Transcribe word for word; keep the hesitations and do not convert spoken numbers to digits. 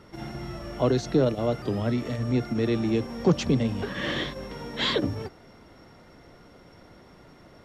और इसके अलावा तुम्हारी अहमियत मेरे लिए कुछ भी नहीं है।